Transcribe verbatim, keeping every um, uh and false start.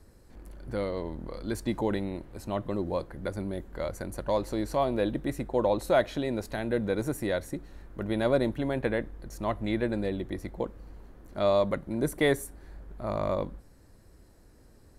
the list decoding is not going to work. It does not make uh, sense at all. So, you saw in the L T P C code also, actually in the standard there is a C R C, but we never implemented it. It is not needed in the L T P C code, uh, but in this case uh,